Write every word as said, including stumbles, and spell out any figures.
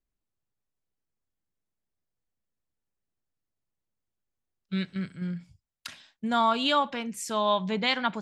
Mm, mm, mm. No, io penso vedere una